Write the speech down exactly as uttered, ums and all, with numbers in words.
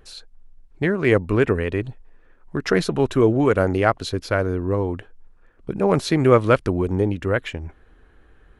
nearly obliterated, were traceable to a wood on the opposite side of the road, but no one seemed to have left the wood in any direction.